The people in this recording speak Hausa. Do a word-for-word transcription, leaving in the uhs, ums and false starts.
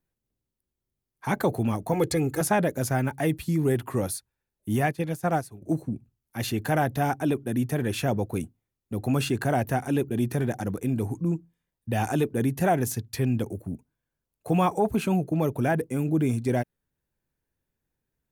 Haka kuma, Kwamitin Ƙasa da Ƙasa na I P Red Cross ya ci nasara sau uku a shekara ta alif ɗari tara da sha bakwai da kuma shekara ta alif ɗari tara da arba'in da hudu da alif ɗari tara da sittin da uku, kuma ofishin Hukumar Kula da 'Yan Gudun Hijira